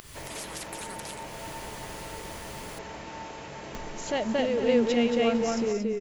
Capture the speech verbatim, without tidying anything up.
Set blue in J one suit.